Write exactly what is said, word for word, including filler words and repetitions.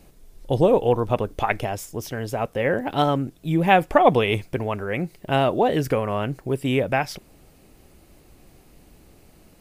Hello, Old Republic podcast listeners out there. Um, you have probably been wondering uh, what is going on with the Bast-